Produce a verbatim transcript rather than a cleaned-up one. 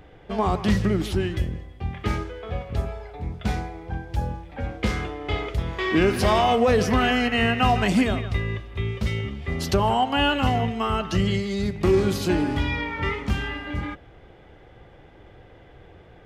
My deep blue sea. It's always raining on me here, storming on my deep blue sea.